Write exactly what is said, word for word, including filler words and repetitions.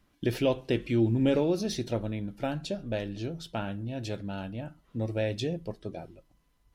Le flotte più numerose si trovano in Francia, Belgio, Spagna, Germania, Norvegia e Portogallo.